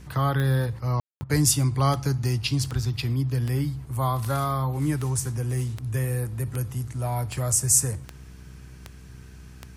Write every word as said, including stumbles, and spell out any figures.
care uh, pensie în plată de cincisprezece mii de lei va avea o mie două sute de lei de, de plătit la C A S S.